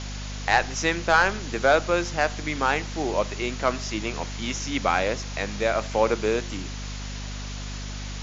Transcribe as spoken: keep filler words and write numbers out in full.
At the same time, developers have to be mindful of the income ceiling of E C buyers and their affordability.